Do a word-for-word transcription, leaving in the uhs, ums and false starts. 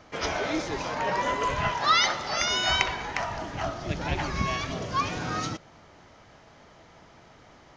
Jesus. Like, I give you that.